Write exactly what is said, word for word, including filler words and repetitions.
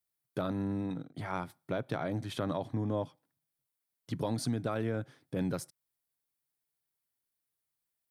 dann ja, bleibt ja eigentlich dann auch nur noch die Bronzemedaille, denn das